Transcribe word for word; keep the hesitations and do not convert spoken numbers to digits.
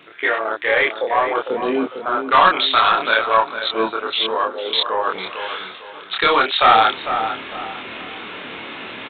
here on our gate, along with the new uh, garden sign that welcomes visitors to our rose garden. Let's go inside.